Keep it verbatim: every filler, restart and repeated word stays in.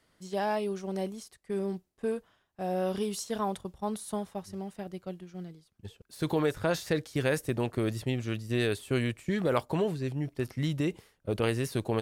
médias et aux journalistes qu'on peut euh, réussir à entreprendre sans forcément faire d'école de journalisme. Bien sûr. Ce court-métrage, Celle qui reste, est donc euh, disponible, je le disais, sur YouTube. Alors, comment vous est venue peut-être l'idée euh, de réaliser ce court-métrage ?